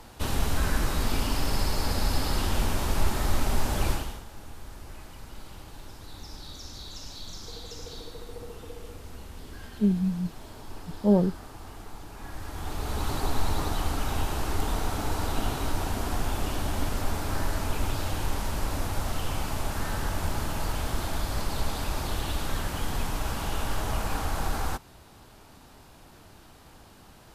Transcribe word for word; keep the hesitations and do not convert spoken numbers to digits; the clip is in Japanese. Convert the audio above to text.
うん。そう。